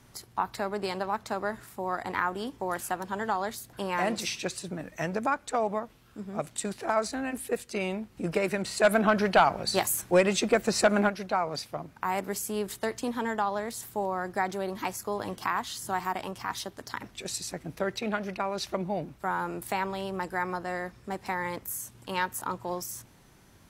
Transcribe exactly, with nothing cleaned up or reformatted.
October, the end of October, for an Audi for seven hundred dollars. And, and just a minute, end of October mm-hmm. of two thousand fifteen, you gave him seven hundred dollars. Yes. Where did you get the seven hundred dollars from? I had received thirteen hundred dollars for graduating high school in cash, so I had it in cash at the time. Just a second, thirteen hundred dollars from whom? From family, my grandmother, my parents, aunts, uncles.